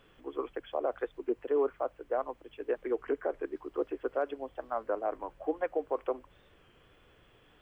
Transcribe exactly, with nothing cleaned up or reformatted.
abuzul sexual a crescut de trei ori față de anul precedent. Eu cred că ar trebui cu toții să tragem un semnal de alarmă. Cum ne comportăm